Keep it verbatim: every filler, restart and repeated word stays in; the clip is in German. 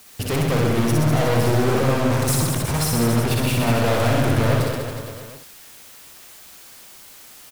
nicht denkbar gewesen, aber so ähm, hat es gut gepasst und dann habe ich mich mal da reingehört.